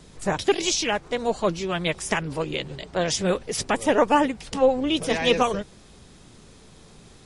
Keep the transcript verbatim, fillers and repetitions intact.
Za czterdzieści lat temu chodziłam jak stan wojenny. Bośmy spacerowali po ulicach, nie wolno.